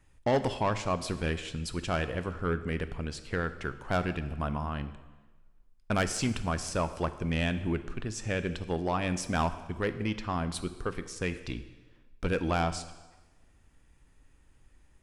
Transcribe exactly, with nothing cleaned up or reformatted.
All the harsh observations which I had ever heard made upon his character crowded into my mind, and I seemed to myself like the man who had put his head into the lion's mouth a great many times with perfect safety, but at last